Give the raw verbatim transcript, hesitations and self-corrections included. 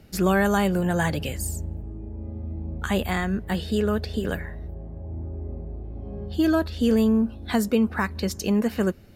Lorelei Luna Ladiges. I am a Hilot healer. Hilot healing has been practiced in the Philippines